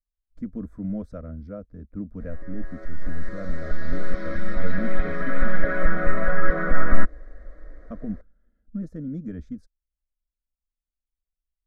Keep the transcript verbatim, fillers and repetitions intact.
chipuri frumos aranjate, trupuri atletice și reclame la Acum, nu este nimic greșit